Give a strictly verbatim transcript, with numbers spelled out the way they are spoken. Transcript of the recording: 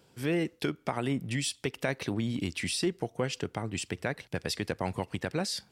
Je vais te parler du spectacle, oui, et tu sais pourquoi je te parle du spectacle ? Bah parce que t'as pas encore pris ta place.